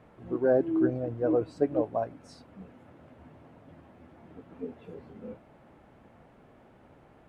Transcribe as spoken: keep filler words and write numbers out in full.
the red, green, and yellow signal lights.